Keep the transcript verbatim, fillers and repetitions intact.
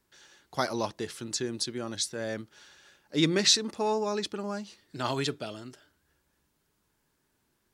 quite a lot different to him, to be honest. Um, are you missing Paul while he's been away? No, he's a bellend.